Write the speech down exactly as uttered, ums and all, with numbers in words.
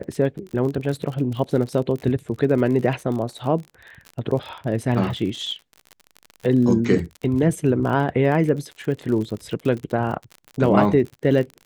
سيبك لو انت مش عايز تروح المحافظة نفسها وتقعد تلف وكده، مع ان دي احسن مع الصحاب، هتروح سهل اه حشيش. ال... اوكي الناس اللي معاها هي عايزة بس شوية فلوس، هتصرف لك بتاع، لو تمام. قعدت تلات